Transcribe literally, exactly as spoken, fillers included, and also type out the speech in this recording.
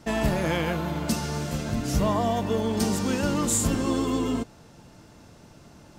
and troubles will soon